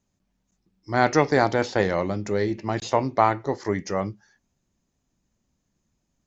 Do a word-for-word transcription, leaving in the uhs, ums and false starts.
Mae adroddiadau lleol yn dweud mai llond bag o ffrwydron